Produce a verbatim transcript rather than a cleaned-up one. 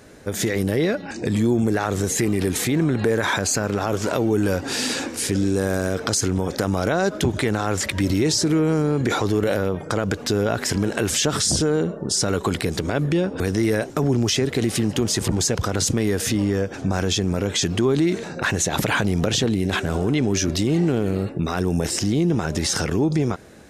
في عناية. اليوم العرض الثاني للفيلم، البارح صار العرض الأول في قصر المؤتمرات وكان عرض كبير ياسر بحضور قرابة أكثر من ألف شخص، الصالة كل كانت معبية. وهذه أول مشاركة لفيلم تونسي في المسابقة الرسمية في مهرجان مراكش الدولي. احنا ساعة فرحانين برشا اللي نحن هوني موجودين مع الممثلين، مع إدريس خروبي، مع